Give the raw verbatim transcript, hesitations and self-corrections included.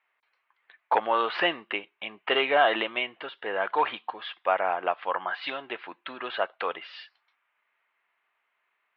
Como docente, entrega elementos pedagógicos para la formación de futuros actores.